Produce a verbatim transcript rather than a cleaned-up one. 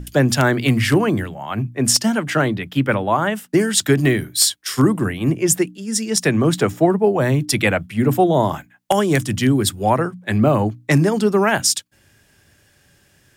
Spend time enjoying your lawn instead of trying to keep it alive? There's good news. TruGreen is the easiest and most affordable way to get a beautiful lawn. All you have to do is water and mow, and they'll do the rest.